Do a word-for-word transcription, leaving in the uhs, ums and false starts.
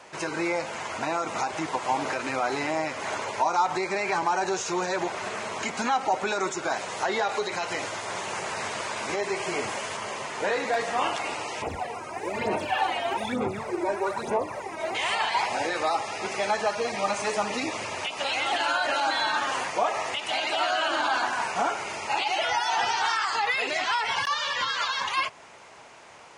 चल रही है, मैं और भारती परफॉर्म करने वाले हैं और आप देख रहे हैं कि हमारा जो शो है वो कितना पॉपुलर हो चुका है। आइए आपको दिखाते हैं, ये देखिए। Where are you guys from? You, you, you guys watch the show? अरे वाह, कुछ कहना चाहते हैं? You wanna say something? What? हाँ?